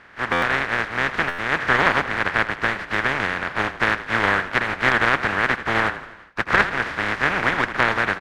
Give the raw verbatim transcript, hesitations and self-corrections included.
Everybody, as mentioned, intro, I hope you had a happy Thanksgiving, and I hope that you are getting geared up and ready for the Christmas season. We would call that a